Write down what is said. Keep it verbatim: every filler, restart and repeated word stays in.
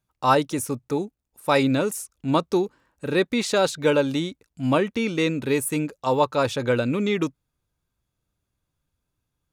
ಆಯ್ಕೆ ಸುತ್ತು, ಫೈನಲ್ಸ್ ಮತ್ತು ರೆಪಿಷಾಷ್ ಗಳಲ್ಲಿ ಮಲ್ಟಿ-ಲೇನ್ ರೇಸಿಂಗ್ ಅವಕಾಶಗಳನ್ನು ನೀಡು.